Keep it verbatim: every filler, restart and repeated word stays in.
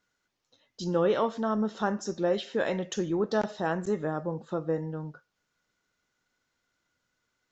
Die Neuaufnahme fand sogleich für eine Toyota-Fernsehwerbung Verwendung.